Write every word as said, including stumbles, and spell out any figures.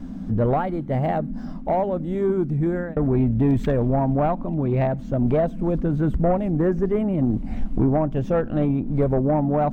Delighted to have all of you here. We do say a warm welcome. We have some guests with us this morning visiting, and we want to certainly give a warm welcome